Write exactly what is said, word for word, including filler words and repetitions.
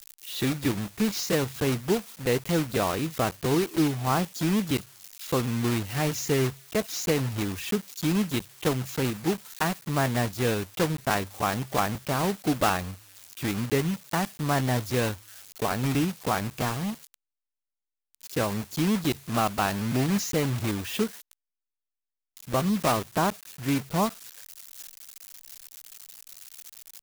Sử dụng pixel Facebook để theo dõi và tối ưu hóa chiến dịch. Phần mười hai C. Cách xem hiệu suất chiến dịch trong Facebook Ad Manager trong tài khoản quảng cáo của bạn. Chuyển đến Ad Manager, quản lý quảng cáo. Chọn chiến dịch mà bạn muốn xem hiệu suất. Bấm vào tab Report.